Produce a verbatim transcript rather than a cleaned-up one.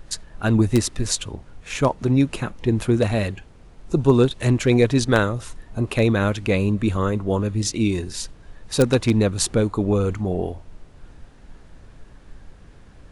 and with his pistol shot the new captain through the head, the bullet entering at his mouth and came out again behind one of his ears, so that he never spoke a word more.